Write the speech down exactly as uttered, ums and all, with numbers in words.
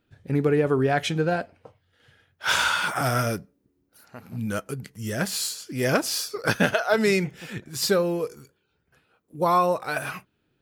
Anybody have a reaction to that? Uh, no. Yes. Yes. I mean, so while I,